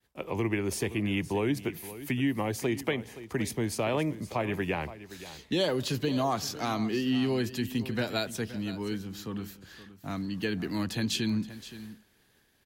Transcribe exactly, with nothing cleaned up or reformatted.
a little bit of the second year blues, but for you mostly it's been pretty smooth sailing and played every game. Yeah, which has been nice. Um, you always do think about that second year blues of sort of um, you get a bit more attention